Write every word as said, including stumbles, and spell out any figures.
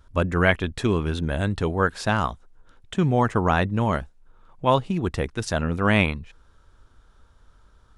but directed two of his men to work south, two more to ride north, while he would take the center of the range.